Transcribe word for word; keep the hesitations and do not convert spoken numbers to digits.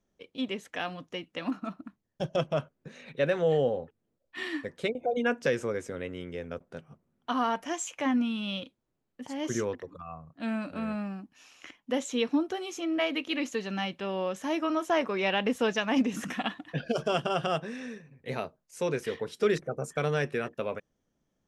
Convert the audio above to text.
えいいですか持って行っても。いや、でも、喧嘩になっちゃいそうですよね、人間だったら。ああ、確かに。食料確かに。とか。うんうん。うん。だし、本当に信頼できる人じゃないと、最後の最後やられそうじゃないですか。いや、そうですよ。こう、一人しか助からないってなった場面。